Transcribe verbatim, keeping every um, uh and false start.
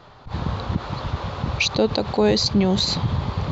что такое снюс